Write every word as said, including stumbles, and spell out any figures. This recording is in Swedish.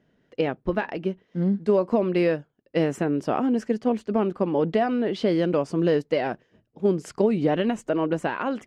är på väg. Mm. Då kom det ju eh, sen så, ah, nu ska det tolfte barnet komma. Och den tjejen då som la ut det, hon skojade nästan om det så här, allt